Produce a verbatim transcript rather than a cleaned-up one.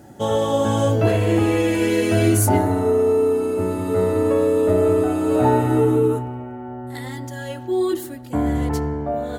Always knew, and I won't forget.